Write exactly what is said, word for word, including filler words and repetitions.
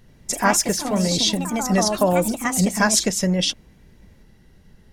It's ASCUS formation, and it's called an ASCUS initiative.